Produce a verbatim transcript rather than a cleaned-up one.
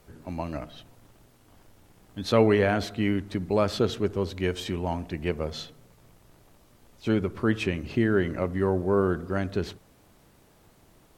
among us. And so we ask you to bless us with those gifts you long to give us. Through the preaching, hearing of your word, grant us